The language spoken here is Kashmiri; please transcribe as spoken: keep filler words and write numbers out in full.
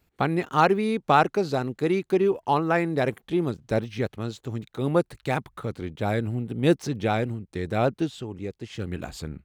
پنٛنہِ آر وی پارکٕچ زانٛکٲری کٔرِو آن لایِن ڈایریٚکٹرٛی منٛز درٕج، یَتھ منٛز تُہنٛدۍ قۭمَت، کیمپ خٲطرٕ جایَن ہُنٛد میٖژ، جایَن ہُنٛد تعداد، تہٕ سٔہوٗلِیَت شٲمِل آسن۔